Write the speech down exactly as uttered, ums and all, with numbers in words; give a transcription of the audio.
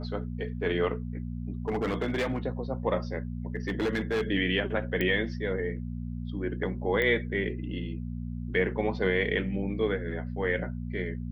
espacio exterior, como que no tendrías muchas cosas por hacer, porque simplemente vivirías la experiencia de subirte a un cohete y ver cómo se ve el mundo desde afuera, que